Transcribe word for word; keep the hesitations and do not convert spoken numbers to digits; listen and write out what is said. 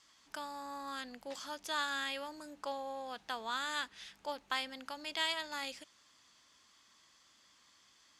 ก่อนกูเข้าใจว่ามึงโกรธแต่ว่าโกรธไปมันก็ไม่ได้อะไรคือ